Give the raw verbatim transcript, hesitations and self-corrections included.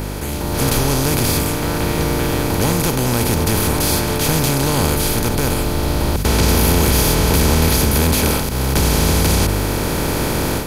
into a legacy, one that will make a difference, changing lives for the better. The voice of your next adventure.